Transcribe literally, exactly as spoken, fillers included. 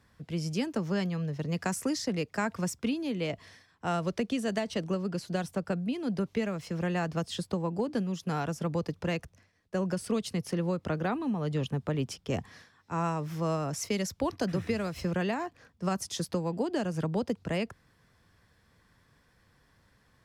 президента, вы о нем наверняка слышали, как восприняли вот такие задачи от главы государства Кабмину. До первого февраля двадцать шестого года нужно разработать проект долгосрочной целевой программы молодежной политики, а в сфере спорта до первого февраля двадцать шестого года разработать проект